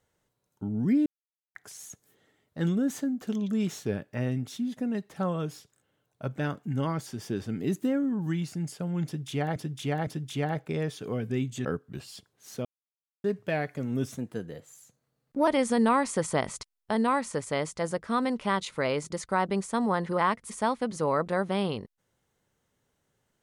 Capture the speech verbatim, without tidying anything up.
relax and listen to Lisa, and she's going to tell us about narcissism. Is there a reason someone's a jack, a jack, a jackass, or are they just purpose? So sit back and listen to this. What is a narcissist? A narcissist is a common catchphrase describing someone who acts self-absorbed or vain.